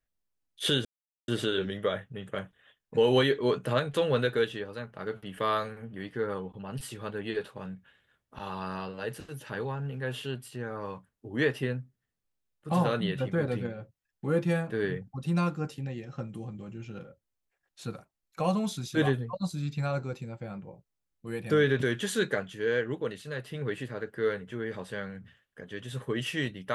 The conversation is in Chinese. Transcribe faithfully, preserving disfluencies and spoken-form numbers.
是是是，明白明白。我我有我好像中文的歌曲，好像打个比方，有一个我蛮喜欢的乐团啊，来自台湾，应该是叫五月天，不知哦，道你也对的，对的，对听不听？的。五月天，我对我听他的歌听的也很多很多，就是是的，高中时期吧，对对对高中时期听他的歌听的非常多，五月天的。对对对，就是感觉如果你现在听回去他的歌，你就会好像感觉就是回去你。